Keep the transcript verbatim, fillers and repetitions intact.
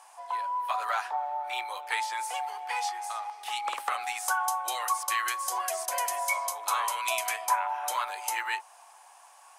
Yeah, Father, I need more patience. Need more patience. Uh, keep me from these warring spirits. Warring spirits. Uh, I don't even wanna hear it.